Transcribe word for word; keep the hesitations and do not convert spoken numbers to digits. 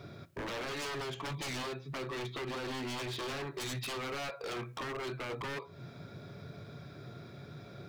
Garaien eskutik idatzitako historiari ihesean iritsi gara elkorretako